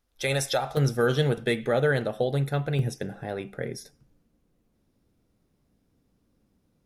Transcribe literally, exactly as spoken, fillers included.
Janis Joplin's version with Big Brother and the Holding Company has been highly praised.